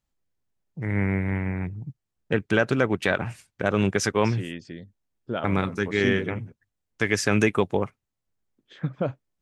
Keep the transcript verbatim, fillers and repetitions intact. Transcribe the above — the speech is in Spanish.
Mm, el plato y la cuchara. Claro, nunca se come. Sí, sí. A Claro, menos no, de que, imposible. de que sean de icopor.